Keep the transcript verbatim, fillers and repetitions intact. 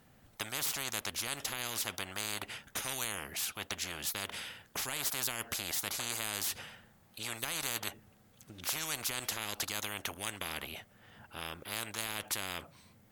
The mystery that the Gentiles have been made co-heirs with the Jews, that Christ is our peace, that he has united Jew and Gentile together into one body, um, and that uh,